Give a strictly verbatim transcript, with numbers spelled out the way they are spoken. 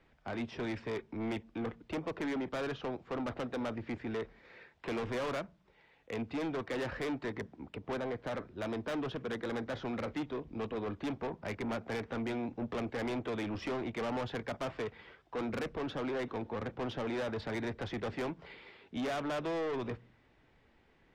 ha dicho, dice, mi, los tiempos que vio mi padre son fueron bastante más difíciles que los de ahora. Entiendo que haya gente que, que puedan estar lamentándose, pero hay que lamentarse un ratito, no todo el tiempo. Hay que mantener también un planteamiento de ilusión y que vamos a ser capaces, con responsabilidad y con corresponsabilidad, de salir de esta situación. Y ha hablado de